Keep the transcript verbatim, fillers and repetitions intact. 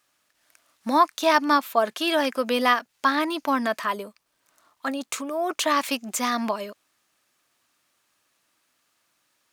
म क्याबमा फर्किरहेको बेला पानी पर्न थाल्यो अनि ठुलो ट्राफिक जाम भयो।